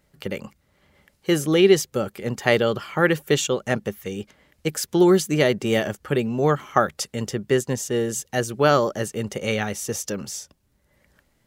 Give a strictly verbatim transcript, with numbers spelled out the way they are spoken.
marketing. His latest book, entitled Heartificial Empathy, explores the idea of putting more heart into businesses as well as into A I systems.